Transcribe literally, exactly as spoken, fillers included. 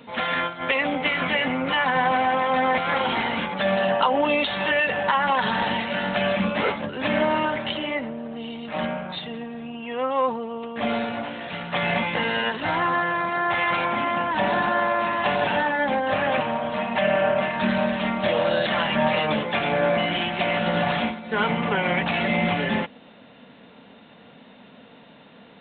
Bending the night, I wish that I was looking into your eyes. You're like a summer.